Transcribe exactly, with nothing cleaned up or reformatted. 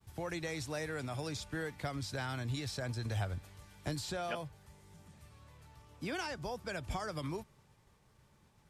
forty days later, and the Holy Spirit comes down, and he ascends into heaven. And so, yep. you and I have both been a part of a movement